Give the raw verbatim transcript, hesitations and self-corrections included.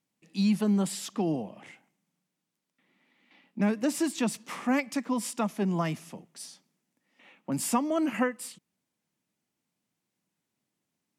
even the score. Now, this is just practical stuff in life, folks. When someone hurts